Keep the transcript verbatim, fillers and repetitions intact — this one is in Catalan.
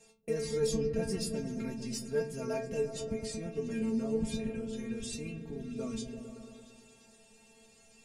Els resultats estan enregistrats a l'acta d'inspecció número nou zero zero cinc un dos.